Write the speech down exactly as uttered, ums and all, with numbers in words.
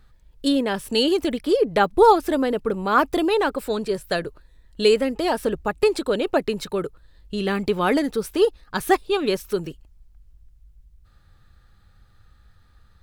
ఈ నా స్నేహితుడికి డబ్బు అవసరమైనప్పుడు మాత్రమే నాకు ఫోన్ చేస్తాడు, లేదంటే అసలు పట్టించుకోనే పట్టించుకోడు. ఇలాంటి వాళ్ళను చూస్తే అసహ్యం వేస్తుంది.